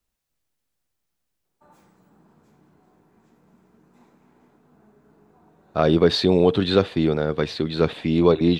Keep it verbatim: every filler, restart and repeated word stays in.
Aí vai ser um outro desafio, né? Vai ser o desafio ali